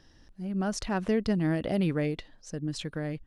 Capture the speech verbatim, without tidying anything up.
"They must have their dinner at any rate," said Mister Grey.